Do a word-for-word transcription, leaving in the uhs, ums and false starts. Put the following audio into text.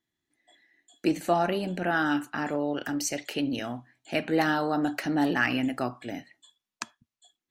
Bydd fory yn braf ar ôl amser cinio, heblaw am y cymylau yn y gogledd.